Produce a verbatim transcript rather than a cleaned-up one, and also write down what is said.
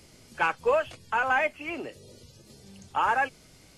Κακός, αλλά έτσι είναι. Άρα